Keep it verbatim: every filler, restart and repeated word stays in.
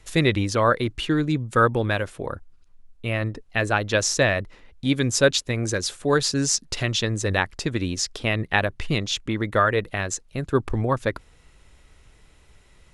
affinities are a purely verbal metaphor. And as I just said, even such things as forces, tensions, and activities can, at a pinch, be regarded as anthropomorphic.